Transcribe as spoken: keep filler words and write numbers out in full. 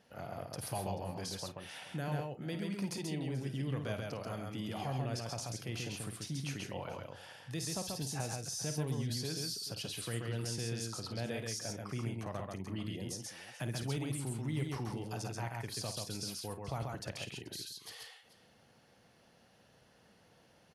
uh, to follow on this one. Now, maybe we continue with you, Roberto, and the harmonized classification for tea tree oil. This substance has several uses, such as fragrances, cosmetics, and cleaning product ingredients, and it's waiting for reapproval as an active substance for plant protection use.